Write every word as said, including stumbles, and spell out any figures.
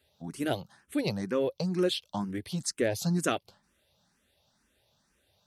胡天能，歡迎嚟到 English on Repeat 嘅新一集。